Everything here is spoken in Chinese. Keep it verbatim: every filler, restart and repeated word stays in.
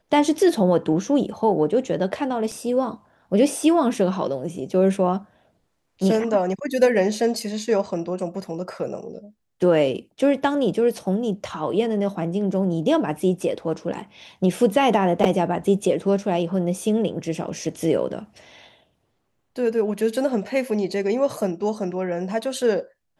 但是自从我读书以后，我就觉得看到了希望，我觉得希望是个好东西，就是说，你看。真的，你会觉得人生其实是有很多种不同的可能的。对，就是当你就是从你讨厌的那个环境中，你一定要把自己解脱出来。你付再大的代价把自己解脱出来以后，你的心灵至少是自由的。对对，我觉得真的很佩服你这个，因为很多很多人他就是